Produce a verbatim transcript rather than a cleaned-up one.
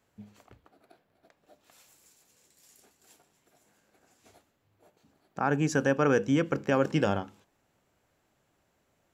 तार की सतह पर बहती है प्रत्यावर्ती धारा।